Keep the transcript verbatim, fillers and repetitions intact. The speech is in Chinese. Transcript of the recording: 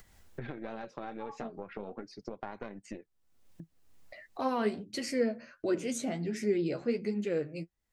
原来从来没有想过说我会去做八段锦。哦，就是我之前就是也会跟着那